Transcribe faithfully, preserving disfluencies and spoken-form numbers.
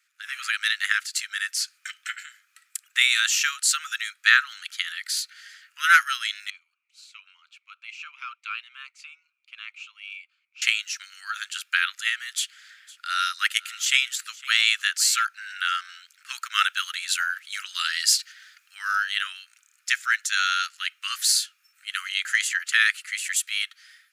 I think it was like a minute and a half to two minutes, they uh, showed some of the new battle mechanics. Well, they're not really new so much, but they show how Dynamaxing can actually change more than just battle damage. Uh, like, it can change the way that certain um, Pokemon abilities are utilized, or, you know, different, uh, like, buffs. You know, you increase your attack, increase your speed.